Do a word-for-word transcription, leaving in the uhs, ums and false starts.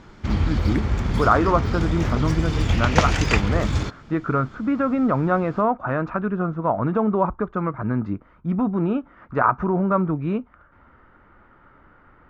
뭐 나이로 봤을 때도 지금 전성기는 좀 지난 게 맞기 때문에 이제 그런 수비적인 역량에서 과연 차두리 선수가 어느 정도 합격점을 받는지 이 부분이 이제 앞으로 홍 감독이